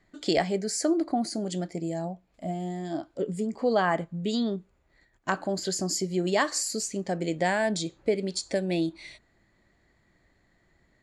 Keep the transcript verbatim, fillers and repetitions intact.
que a redução do consumo de material, é, vincular B I M à construção civil e à sustentabilidade permite também